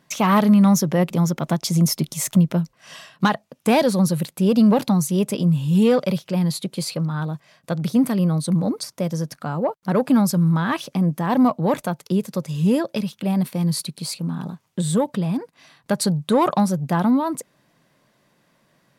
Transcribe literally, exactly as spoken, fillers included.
scharen in onze buik die onze patatjes in stukjes knippen. Maar tijdens onze vertering wordt ons eten in heel erg kleine stukjes gemalen. Dat begint al in onze mond tijdens het kauwen, maar ook in onze maag en darmen wordt dat eten tot heel erg kleine fijne stukjes gemalen. Zo klein dat ze door onze darmwand